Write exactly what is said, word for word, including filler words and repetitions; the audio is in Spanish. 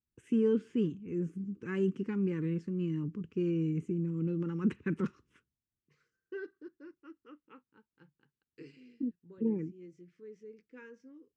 Sí o sí, es, hay que cambiar el sonido porque si no nos van a matar a todos. Bueno, Bueno, si ese fuese el caso,